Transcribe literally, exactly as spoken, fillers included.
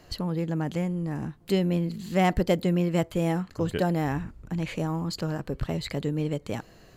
sur l'île de la Madeleine, euh, deux mille vingt, peut-être deux mille vingt et un, qu'on okay. se donne euh, une échéance là, à peu près jusqu'à deux mille vingt et un.